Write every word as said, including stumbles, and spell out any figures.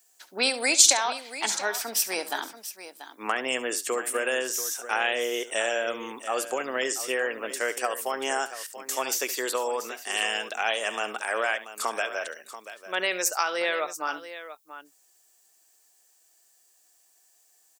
We reached out we reached and heard, out from, three and heard from three of them. My name is George Redes. I am. I was born and raised here in Ventura, California. I'm twenty-six years old, and I am an Iraq combat veteran. My name is Alia Rahman.